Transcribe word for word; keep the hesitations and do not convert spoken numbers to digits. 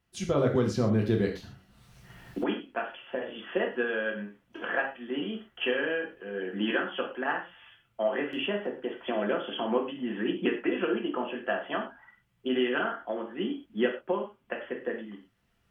Tu par la Coalition Avenir Québec. Oui, parce qu'il s'agissait de, de rappeler que euh, les gens sur place ont réfléchi à cette question-là, se sont mobilisés. Il y a déjà eu des consultations et les gens ont dit qu'il n'y a pas d'acceptabilité.